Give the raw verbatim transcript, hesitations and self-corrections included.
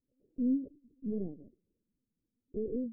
eat whatever. It is